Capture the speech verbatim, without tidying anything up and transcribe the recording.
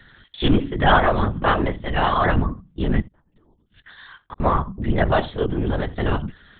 Kimisi de aramam. Ben mesela aramam. Yemekten de olur. Ama güne başladığımda mesela